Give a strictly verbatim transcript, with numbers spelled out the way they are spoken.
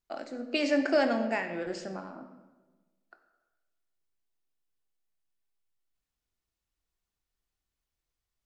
呃，就是必胜客那种感觉是吗？